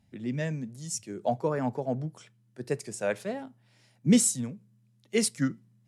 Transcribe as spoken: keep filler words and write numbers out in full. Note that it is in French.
les mêmes disques encore et encore en boucle, peut-être que ça va le faire. Mais sinon, est-ce que